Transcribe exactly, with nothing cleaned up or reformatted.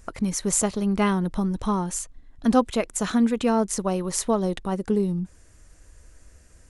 Darkness was settling down upon the pass, and objects a hundred yards away were swallowed by the gloom.